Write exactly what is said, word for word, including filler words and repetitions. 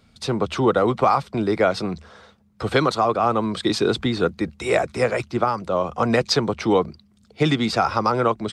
temperatur, der ude på aftenen ligger sådan på femogtredive grader, når man måske sidder og spiser. Det, det, er, det er rigtig varmt, og, og nattemperatur, heldigvis har, har mange nok måske